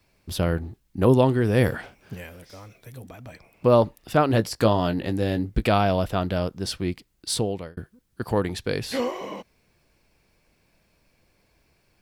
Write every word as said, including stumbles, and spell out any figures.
are no longer there. Yeah, they're gone. They go bye-bye. Well, Fountainhead's gone, and then Beguile, I found out this week, sold our recording space.